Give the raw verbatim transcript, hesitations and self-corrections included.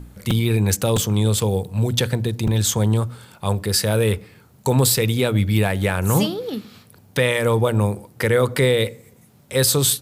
en Estados Unidos, o mucha gente tiene el sueño, aunque sea de cómo sería vivir allá, ¿no? Sí. Pero bueno, creo que esos